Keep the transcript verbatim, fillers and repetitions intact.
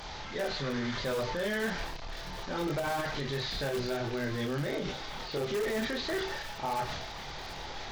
Yep, so when we detail it there. On the back, it just says uh, where they were made. So if you're interested, uh,